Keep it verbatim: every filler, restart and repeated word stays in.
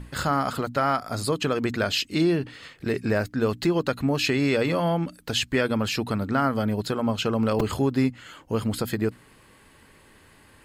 איך ההחלטה הזאת של הריבית להשאיר, להותיר אותה כמו שהיא היום, תשפיע גם על שוק הנדל"ן, ואני רוצה לומר שלום לאורי חודי, עורך מוסף ידיעות.